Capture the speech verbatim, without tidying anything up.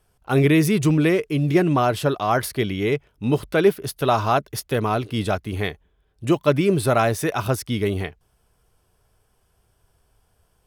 انگریزی جملے Indian martial arts کے لیے مختلف اصطلاحات استعمال کی جاتی ہیں جو قدیم ذرائع سے اخذ کی گئی ہیں۔